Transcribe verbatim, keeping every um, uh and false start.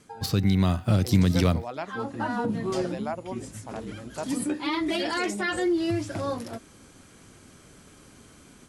posledníma tímhle dílem. And they are seven years old.